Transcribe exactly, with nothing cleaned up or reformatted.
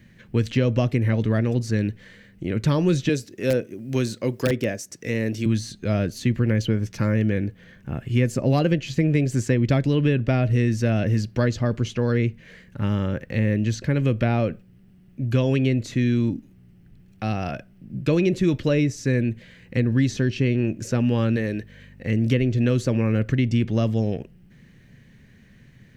with Joe Buck and Harold Reynolds. And, you know, Tom was just uh, was a great guest, and he was uh, super nice with his time, and uh, he had a lot of interesting things to say. We talked a little bit about his uh, his Bryce Harper story, uh, and just kind of about going into uh, going into a place and and researching someone and and getting to know someone on a pretty deep level.